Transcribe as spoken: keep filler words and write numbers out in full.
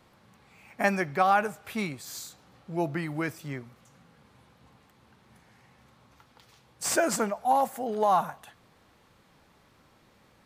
and the God of peace will be with you. It says an awful lot